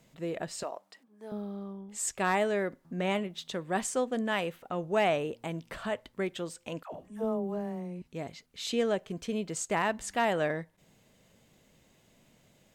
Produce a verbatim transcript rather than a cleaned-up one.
the assault. No. Skylar managed to wrestle the knife away and cut Rachel's ankle. No way. Yes. Sheila continued to stab Skylar.